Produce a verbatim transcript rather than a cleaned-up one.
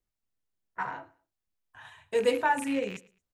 Ah, eu nem fazia isso.